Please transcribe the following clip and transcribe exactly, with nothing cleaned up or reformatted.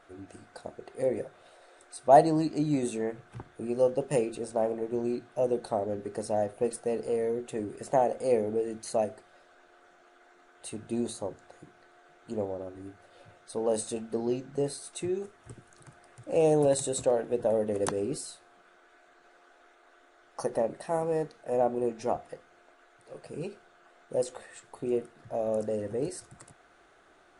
in the comment area. So if I delete a user, reload the page, it's not going to delete other comment because I fixed that error too. It's not an error, but it's like to do something. You know what I mean. So let's just delete this too. And let's just start with our database. Click on comment, and I'm going to drop it. Okay. Let's create a database.